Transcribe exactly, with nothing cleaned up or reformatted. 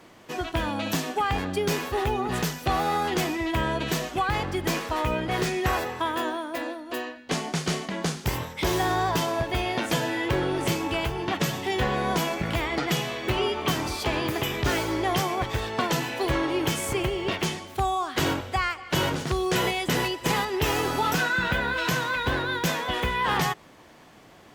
Why do fools fall in love? Why do they fall in love? Love is a losing game. Love can be a shame. I know a fool you see. For that fool is me. Tell me why.